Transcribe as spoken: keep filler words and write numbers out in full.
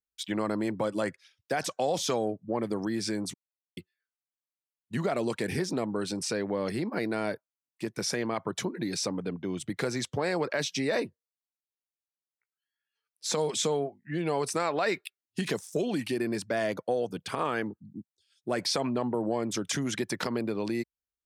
You know what I mean? But like, that's also one of the reasons you got to look at his numbers and say, well, he might not get the same opportunity as some of them dudes because he's playing with S G A. So, so, you know, it's not like he can fully get in his bag all the time. Like some number ones or twos get to come into the league